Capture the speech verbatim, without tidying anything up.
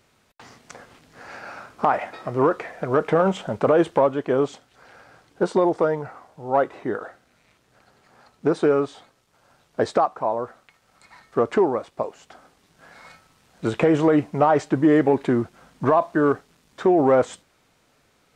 Hi, I'm Rick and Rick Turns, and today's project is this little thing right here. This is a stop collar for a tool rest post. It's occasionally nice to be able to drop your tool rest